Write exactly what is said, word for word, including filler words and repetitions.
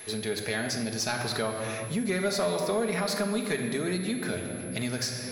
to his parents, and the disciples go, "You gave us all authority. How come we couldn't do it and you could?" And he looks,